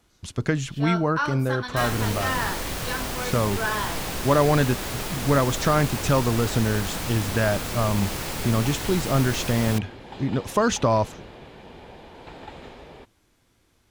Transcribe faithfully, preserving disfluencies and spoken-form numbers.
It's because we work in their private environment. So what I wanted to, what I was trying to tell the listeners is that, um, you know, just please understand, you know, first off,